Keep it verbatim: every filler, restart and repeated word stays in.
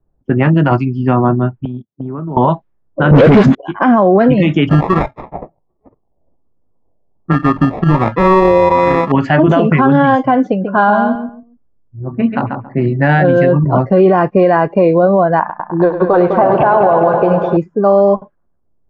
怎样个脑筋急转弯吗？你你问我，那你可以啊，我问你，你可以给提示的，可以给提示的吗？呃，我猜不到。看情况啊，看情况。OK， 好，好，可以，那你先问我。呃、可以啦，可以啦，可以问我啦。如果你猜不到我，我给你提示咯。